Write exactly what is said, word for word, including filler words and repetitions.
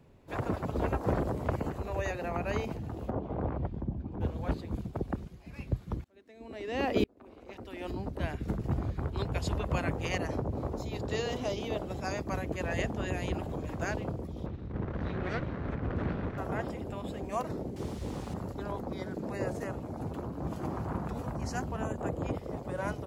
Estas personas, pues, no voy a grabar ahí, pero watchen, para que tengan una idea. Y pues, esto yo nunca, nunca supe para qué era. Si ustedes ahí, ¿verdad?, saben para qué era esto, dejen ahí en los comentarios. Igual, la lancha, está un señor, creo que él puede hacer, quizás por eso está aquí esperando.